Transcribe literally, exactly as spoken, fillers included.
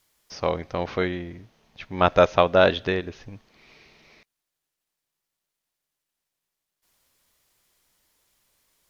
Só, então foi tipo matar a saudade dele, assim.